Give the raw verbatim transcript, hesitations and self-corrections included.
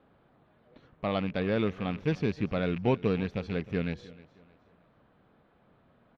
para la mentalidad de los franceses y para el voto en estas elecciones.